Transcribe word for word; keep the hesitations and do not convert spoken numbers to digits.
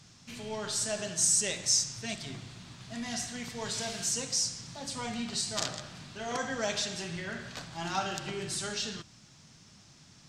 four seven six. Thank you. M S three four seven six, that's where I need to start. There are directions in here on how to do insertion.